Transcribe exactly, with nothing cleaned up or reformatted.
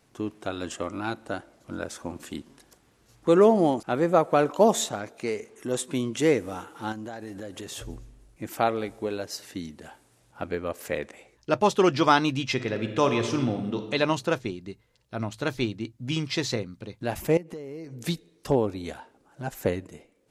tutta la giornata con la sconfitta. Quell'uomo aveva qualcosa che lo spingeva a andare da Gesù e farle quella sfida. Aveva fede. L'Apostolo Giovanni dice che la vittoria sul mondo è la nostra fede. La nostra fede vince sempre. La fede è vittoria, la fede.